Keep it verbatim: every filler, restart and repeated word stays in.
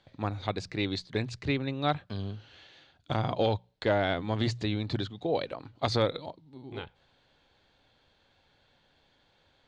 Man hade skrivit studentskrivningar mm. uh, och uh, man visste ju inte hur det skulle gå i dem. Alltså, Nej.